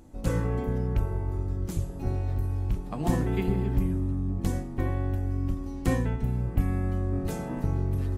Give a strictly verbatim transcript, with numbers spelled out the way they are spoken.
I wanna give you